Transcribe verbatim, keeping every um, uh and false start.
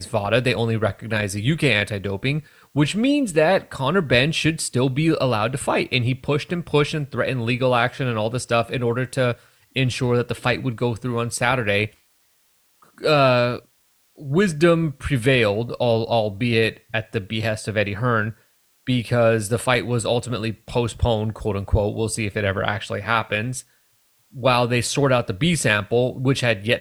VADA. They only recognize the U K anti-doping, which means that Conor Benn should still be allowed to fight. And he pushed and pushed and threatened legal action and all this stuff in order to ensure that the fight would go through on Saturday. Uh, wisdom prevailed, albeit at the behest of Eddie Hearn, because the fight was ultimately postponed, quote unquote. We'll see if it ever actually happens, while they sort out the B sample, which had yet